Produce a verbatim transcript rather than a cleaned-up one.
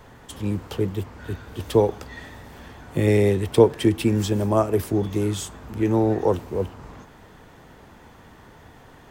You played the, the, the top uh, the top two teams in a matter of four days, you know, or, or